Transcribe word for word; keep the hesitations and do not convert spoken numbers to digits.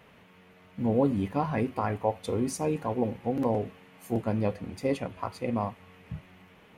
我依家喺大角嘴西九龍公路，附近有停車場泊車嗎